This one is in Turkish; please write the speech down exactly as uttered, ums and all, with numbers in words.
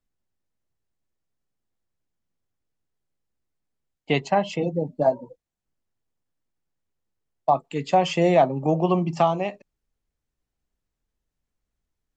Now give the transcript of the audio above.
Geçen şeye denk geldim. Bak geçen şeye geldim. Google'un bir tane